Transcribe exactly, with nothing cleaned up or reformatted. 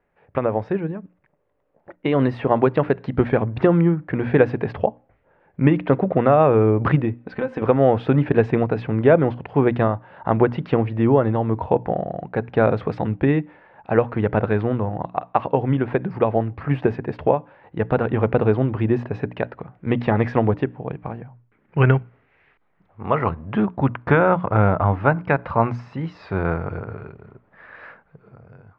plein d'avancées, je veux dire. Et on est sur un boîtier en fait qui peut faire bien mieux que ne fait la sept S trois, mais tout d'un coup qu'on a euh, bridé. Parce que là, c'est vraiment, Sony fait de la segmentation de gamme, et on se retrouve avec un, un boîtier qui est en vidéo, un énorme crop en quatre K soixante p, alors qu'il n'y a pas de raison, dans, hormis le fait de vouloir vendre plus d'A sept S trois, il n'y aurait pas de raison de brider cet A sept quatre, quoi. Mais qui est un excellent boîtier pour par ailleurs. Bruno ? Moi, j'aurais deux coups de cœur euh, en vingt-quatre trente-six. Euh,